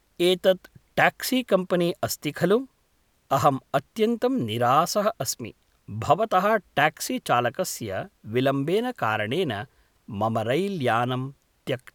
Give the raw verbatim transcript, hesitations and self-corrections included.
एतत् ट्याक्सीकम्पनी अस्ति खलु? अहम् अत्यन्तं निरासः अस्मि, भवतः ट्याक्सीचालकस्य विलम्बेन कारणेन मम रैल्यानं त्यक्तम्।